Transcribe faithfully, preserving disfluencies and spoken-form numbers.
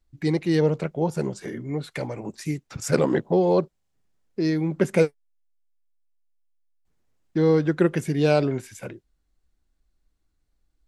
tiene que llevar otra cosa, no sé, unos camaroncitos, a lo mejor, eh, un pescado. Yo, yo creo que sería lo necesario.